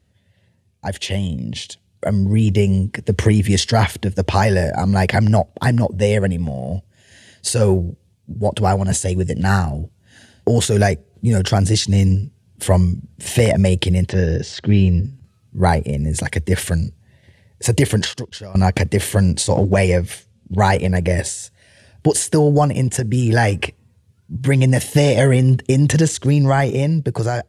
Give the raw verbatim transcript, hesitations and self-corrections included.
I've changed. I'm reading the previous draft of the pilot. I'm like, I'm not, I'm not there anymore. So what do I want to say with it now? Also, like, you know, transitioning from theatre making into screen writing is like a different, it's a different structure and like a different sort of way of writing, I guess. But still wanting to be like bringing the theatre in into the screenwriting, because I,